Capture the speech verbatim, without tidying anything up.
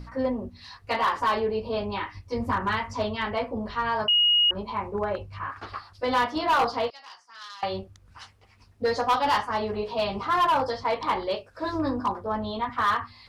ขึ้นกระดาษทรายยูรีเทนเนี่ยจึงสามารถใช้งานได้คุ้มค่าแล้วไม่แพงด้วยค่ะเวลาที่เราใช้กระดาษทรายโดยเฉพาะกระดาษทรายยูรีเทนถ้าเราจะใช้แผ่นเล็กครึ่งหนึ่งของตัวนี้นะคะ